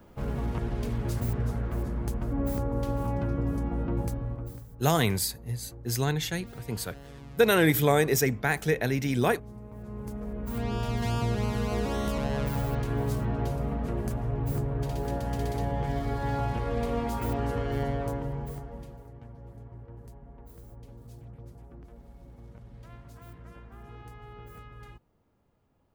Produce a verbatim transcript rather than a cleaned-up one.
Lines. Is, is line a shape? I think so. The Nanoleaf line is a backlit L E D light.